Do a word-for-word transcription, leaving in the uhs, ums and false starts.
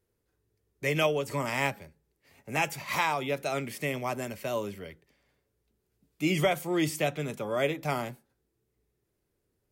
They know what's going to happen. And that's how you have to understand why the N F L is rigged. These referees step in at the right time.